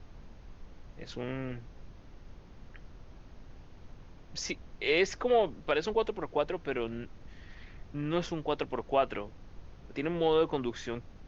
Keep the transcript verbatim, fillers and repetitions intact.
Es un... Sí, es como... Parece un cuatro por cuatro, pero no es un cuatro por cuatro. Tiene un modo de conducción